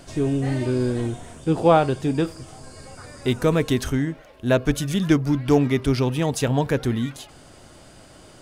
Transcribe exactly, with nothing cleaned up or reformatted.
Et comme à Kétru, la petite ville de Boudong est aujourd'hui entièrement catholique.